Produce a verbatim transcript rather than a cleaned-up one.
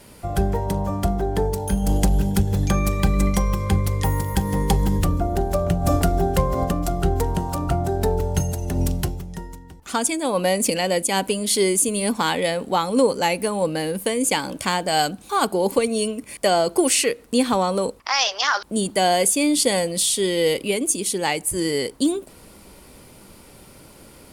好，现在我们请来的嘉宾是新年华人王璐，来跟我们分享她的跨国婚姻的故事。你好，王璐。哎，你好。你的先生是原籍是来自英国。